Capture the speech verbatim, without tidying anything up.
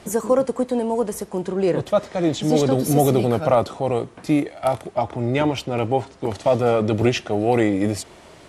за хората, които не могат да се контролират. Но това така ли, че могат, да, могат да го направят хора? Ти, ако, ако нямаш наработка в това да, да броиш калории и да